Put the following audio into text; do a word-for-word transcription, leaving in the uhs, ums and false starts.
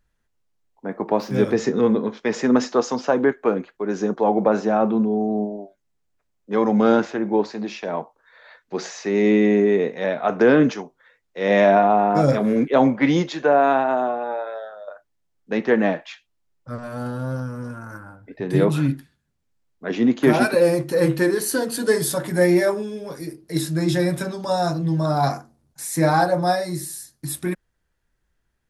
Como é que eu posso dizer? Eu É. pensei, eu pensei numa situação cyberpunk, por exemplo, algo baseado no Neuromancer e Ghost in the Shell. Você, é, a dungeon é, a- é Ah, um, é um grid da, da internet, ah, entendeu? entendi. Imagine que a Cara, gente. é, é interessante isso daí, só que daí é um. Isso daí já entra numa, numa seara mais experimental,